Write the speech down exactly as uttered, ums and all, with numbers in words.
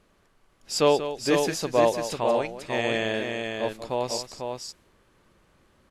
So, so this is about towing, and, and of course, of course